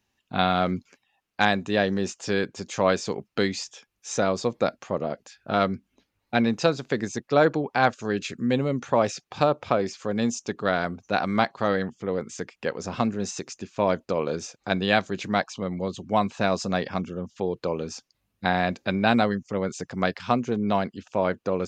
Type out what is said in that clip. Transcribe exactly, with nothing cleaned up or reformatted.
Um, and the aim is to to try sort of boost sales of that product. Um, and in terms of figures, the global average minimum price per post for an Instagram that a macro influencer could get was one hundred sixty-five dollars, and the average maximum was one thousand eight hundred four dollars. And a nano influencer can make one hundred ninety-five dollars